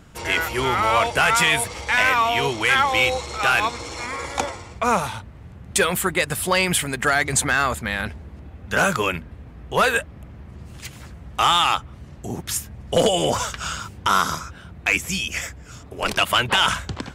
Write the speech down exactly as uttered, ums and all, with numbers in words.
A few more touches and you will be done. Ah, don't forget the flames from the dragon's mouth, man. Dragon? What? Ah, oops. Oh, ah, I see. Want a Fanta?